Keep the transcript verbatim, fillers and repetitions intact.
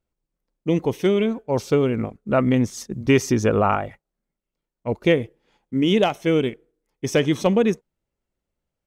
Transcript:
Dunque theory or theory no. That means this is a lie. Okay. Me that theory. It's like if somebody